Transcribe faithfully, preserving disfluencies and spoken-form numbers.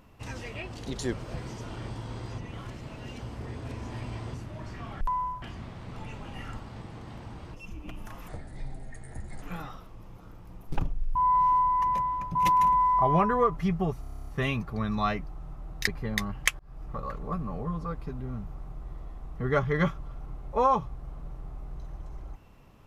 Have a great day. You too. I wonder what people think when, like, the camera. Probably like, what in the world is that kid doing? Here we go, here we go. Oh!